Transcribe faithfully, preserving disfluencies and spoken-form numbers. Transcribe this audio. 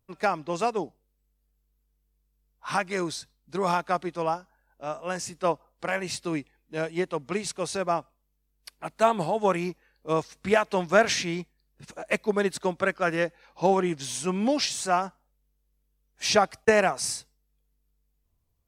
kam? Dozadu? Hageus, druhá kapitola, len si to prelistuj, je to blízko seba. A tam hovorí v piatom verši, v ekumenickom preklade, hovorí vzmuž sa však teraz.